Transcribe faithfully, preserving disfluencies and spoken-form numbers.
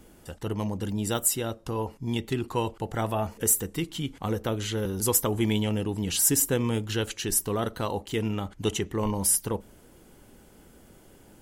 Termomodernizacja to nie tylko poprawa estetyki, ale także został wymieniony również system grzewczy, stolarka okienna, docieplono strop.